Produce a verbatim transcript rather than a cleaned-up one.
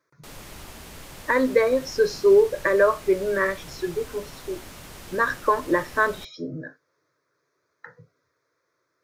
Albert se sauve alors que l'image se déconstruit, marquant la fin du film.